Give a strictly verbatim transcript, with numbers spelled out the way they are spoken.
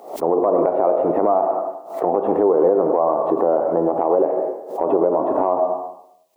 侬勿是帮人家写了请帖吗？同好请帖回来个辰光，记得拿鸟带回来，好久勿要忘记他。